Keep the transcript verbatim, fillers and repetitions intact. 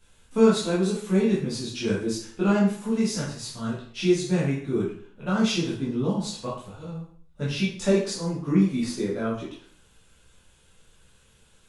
First I was afraid of Missus Jervis, but I am fully satisfied. She is very good, and I should have been lost but for her. And she takes on grievously about it.